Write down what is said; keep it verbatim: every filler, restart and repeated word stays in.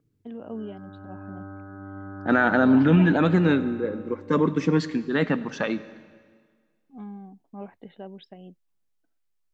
حلو قوي يعني بصراحة هناك. انا انا من ضمن الاماكن اللي اللي رحتها برضو شبه اسكندريه كانت بورسعيد. امم ما روحتش لا بورسعيد.